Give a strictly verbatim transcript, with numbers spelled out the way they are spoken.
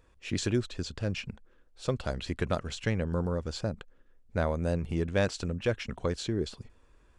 She seduced his attention. Sometimes he could not restrain a murmur of assent. Now and then he advanced an objection quite seriously.